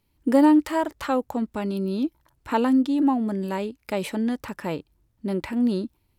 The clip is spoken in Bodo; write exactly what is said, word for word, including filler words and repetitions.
गोनांथार थाव कम्पानिनि फालांगि मावमोनलाइ गायसननो थाखाय नोंथांनि